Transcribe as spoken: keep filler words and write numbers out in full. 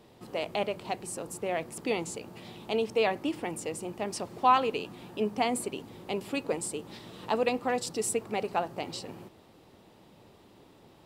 the EDHEC episodes they are experiencing. And if there are differences in terms of quality, intensity, and frequency, I would encourage to seek medical attention.